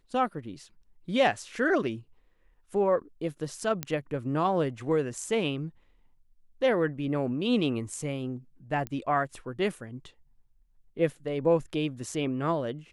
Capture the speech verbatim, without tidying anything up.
Socrates: Yes, surely. For if the subject of knowledge were the same, there would be no meaning in saying that the arts were different. If they both gave the same knowledge,